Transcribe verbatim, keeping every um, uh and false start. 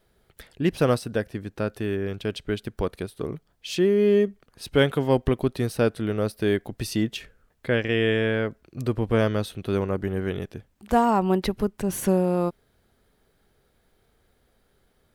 lipsa noastră de activitate în ceea ce privește podcastul și sperăm că v-au plăcut insight-urile noastre cu pisici, care, după părerea mea, sunt întotdeauna binevenite. Da, am început să